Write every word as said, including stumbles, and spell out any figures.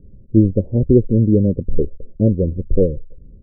He was the happiest Indian at the post, and one of the poorest.